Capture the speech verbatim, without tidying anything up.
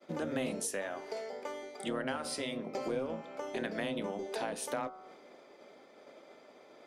The mainsail. You are now seeing Will and Emmanuel tie stop